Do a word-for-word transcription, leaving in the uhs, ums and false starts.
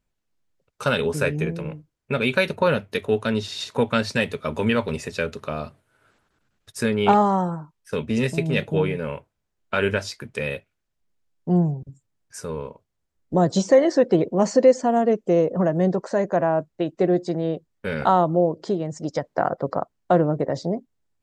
かなりう抑えてると思う。ん。なんか意外とこういうのって交換にし、交換しないとか、ゴミ箱に捨てちゃうとか、普通に、ああ、そう、ビジネスうん、的にはこういううん、のあるらしくて、うん。そまあ実際ね、そうやって忘れ去られて、ほら、めんどくさいからって言ってるうちに、う、うん。ああ、もう期限過ぎちゃったとか、あるわけだしね。